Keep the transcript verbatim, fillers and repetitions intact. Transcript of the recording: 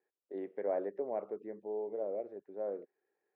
Y, pero a él le tomó harto tiempo graduarse, tú sabes.